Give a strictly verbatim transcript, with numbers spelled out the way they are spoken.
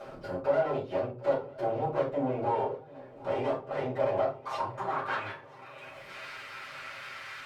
దుబ్బరాలు ఎంత పొమ్ము పట్టి ఉందో, పైగా భయంకరంగా కంపు